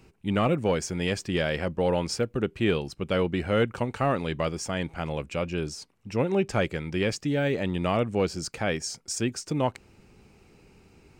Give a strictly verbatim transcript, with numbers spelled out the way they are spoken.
United Voice and the S D A have brought on separate appeals, but they will be heard concurrently by the same panel of judges. Jointly taken, the S D A and United Voice's case seeks to knock